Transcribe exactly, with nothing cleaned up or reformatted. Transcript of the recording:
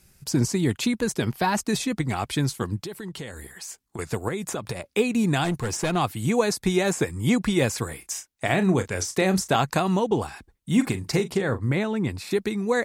and see your cheapest and fastest shipping options from different carriers with rates up to eighty-nine percent off U S P S and U P S rates. And with the Stamps dot com mobile app, you can take care of mailing and shipping wherever